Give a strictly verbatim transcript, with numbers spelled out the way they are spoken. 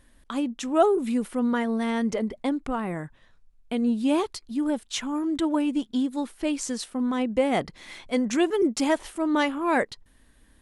I drove you from my land and empire, and yet you have charmed away the evil faces from my bed, and driven death from my heart.